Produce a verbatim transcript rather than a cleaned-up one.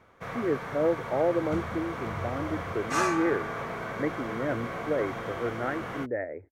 He has held all the Munchkins in bondage for many years, making them slaves for her night and day.